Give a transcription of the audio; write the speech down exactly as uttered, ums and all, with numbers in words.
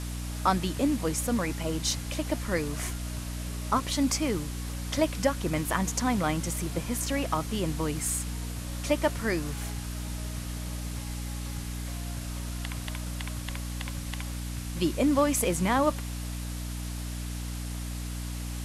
On the invoice summary page, click Approve. Option two. Click Documents and Timeline to see the history of the invoice. Click Approve. The invoice is now approved.